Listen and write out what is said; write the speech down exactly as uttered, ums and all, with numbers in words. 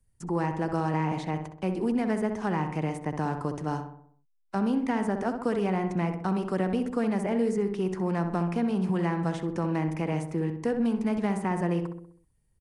gó átlaga alá esett, egy úgynevezett halálkeresztet alkotva. A mintázat akkor jelent meg, amikor a bitcoin az előző két hónapban kemény hullámvasúton ment keresztül, több mint negyven százalék